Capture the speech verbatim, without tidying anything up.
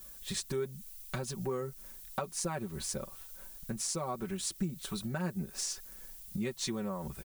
She stood, as it were, outside of herself, and saw that her speech was madness. Yet she went on with it.